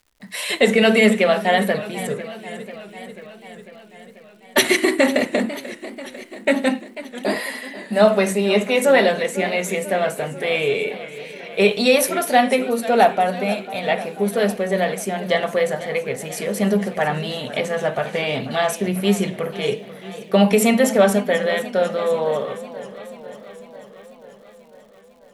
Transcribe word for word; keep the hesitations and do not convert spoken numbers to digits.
Es que no tienes que bajar hasta el piso. No, pues sí, es que eso de las lesiones sí está bastante... eh, y es frustrante justo la parte en la que justo después de la lesión ya no puedes hacer ejercicio. Siento que para mí esa es la parte más difícil porque como que sientes que vas a perder todo.